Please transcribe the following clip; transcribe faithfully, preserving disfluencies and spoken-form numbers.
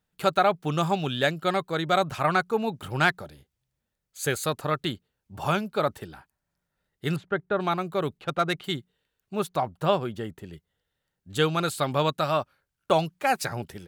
ଦକ୍ଷତାର ପୁନଃମୂଲ୍ୟାଙ୍କନ କରିବାର ଧାରଣାକୁ ମୁଁ ଘୃଣା କରେ। ଶେଷ ଥରଟି ଭୟଙ୍କର ଥିଲା। ଇନ୍ସପେକ୍ଟରମାନଙ୍କ ରୁକ୍ଷତା ଦେଖି ମୁଁ ସ୍ତବ୍ଧ ହୋଇଯାଇଥିଲି, ଯେଉଁମାନେ ସମ୍ଭବତଃ ଟଙ୍କା ଚାହୁଁଥିଲେ।